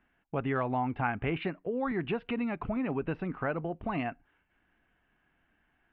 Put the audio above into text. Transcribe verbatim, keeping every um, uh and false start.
Whether you're a longtime patient or you're just getting acquainted with this incredible plant,